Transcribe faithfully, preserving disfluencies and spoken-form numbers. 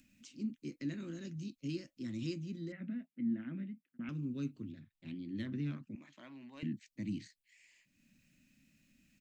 اللي أنا باقولها لك دي هي يعني هي دي اللعبة اللي عملت ألعاب الموبايل كلّها، يعني اللعبة دي هي رقم واحد في ألعاب الموبايل في التاريخ.